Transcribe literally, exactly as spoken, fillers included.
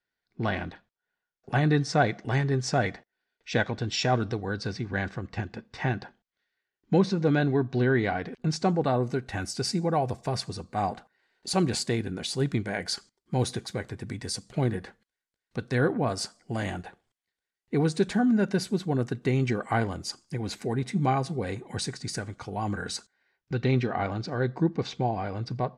Land. Land in sight, land in sight. Shackleton shouted the words as he ran from tent to tent. Most of the men were bleary-eyed and stumbled out of their tents to see what all the fuss was about. Some just stayed in their sleeping bags. Most expected to be disappointed. But there it was, land. It was determined that this was one of the Danger Islands. It was forty-two miles away, or sixty-seven kilometers. The Danger Islands are a group of small islands about